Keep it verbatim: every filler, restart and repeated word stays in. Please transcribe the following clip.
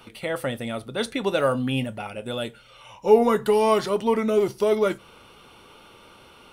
care for anything else. But there's people that are mean about it. They're like, oh my gosh, upload another Thug Life.